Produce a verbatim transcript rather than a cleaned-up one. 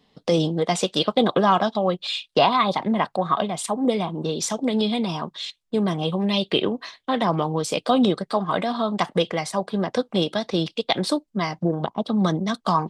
tiền người ta sẽ chỉ có cái nỗi lo đó thôi. Chả ai rảnh mà đặt câu hỏi là sống để làm gì, sống để như thế nào. Nhưng mà ngày hôm nay, kiểu, bắt đầu mọi người sẽ có nhiều cái câu hỏi đó hơn, đặc biệt là sau khi mà thất nghiệp á, thì cái cảm xúc mà buồn bã trong mình nó còn